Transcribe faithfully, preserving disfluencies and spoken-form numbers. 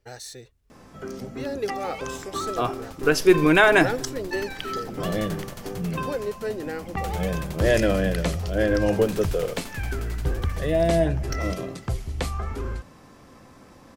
Ase. Obiane ho a so se na. Breastfeed mo na na. Ayan. Mo ni pa nyina ho ba. Ayan. Ayan, ayan. Ayan mo buntot to. Ayan. Oh.